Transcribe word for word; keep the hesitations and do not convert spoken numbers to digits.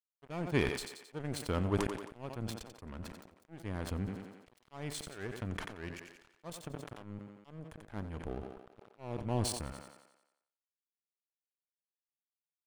Without it, Livingstone, with its ardent temperament, enthusiasm, high spirit and courage, must have become uncompanionable, a hard master.